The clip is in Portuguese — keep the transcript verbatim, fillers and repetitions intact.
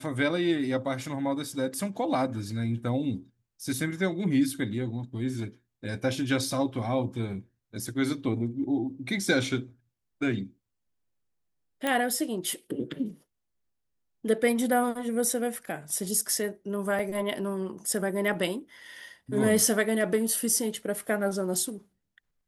favela e, e a parte normal da cidade são coladas, né? Então, você sempre tem algum risco ali, alguma coisa. É, taxa de assalto alta, essa coisa toda. O, o que que você acha daí? Cara, é o seguinte, depende de onde você vai ficar. Você disse que você não vai ganhar, não, você vai ganhar bem, mas Bom, você vai ganhar bem o suficiente para ficar na Zona Sul?